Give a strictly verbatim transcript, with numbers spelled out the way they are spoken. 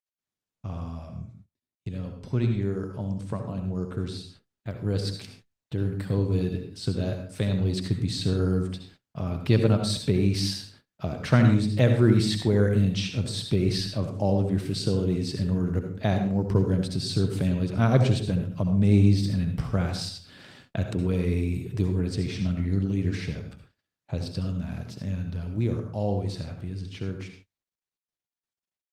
um, you know, putting your own frontline workers at risk during COVID so that families could be served, uh, giving up space, uh, trying to use every square inch of space of all of your facilities in order to add more programs to serve families. I've just been amazed and impressed at the way the organization under your leadership has done that. And uh, we are always happy as a church